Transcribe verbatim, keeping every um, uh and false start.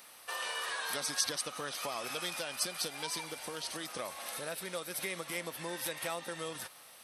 because it's just the first foul. In the meantime, Simpson missing the first free throw. And as we know, this game a game of moves and counter moves.